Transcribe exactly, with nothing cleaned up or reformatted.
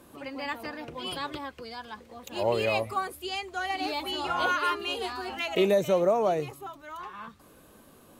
Aprender a ser responsables, a cuidar las cosas. Y mire, con cien dólares fui yo a México y regresé. Y le sobró, güey. Y le sobró.